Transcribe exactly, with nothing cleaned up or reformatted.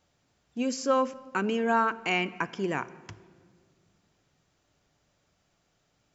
Yusuf, Amira and Akila.